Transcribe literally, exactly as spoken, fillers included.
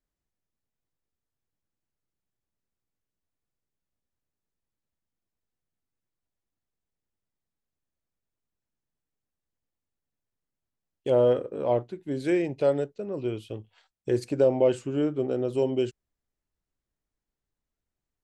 Ya artık vizeyi internetten alıyorsun. Eskiden başvuruyordun en az on beş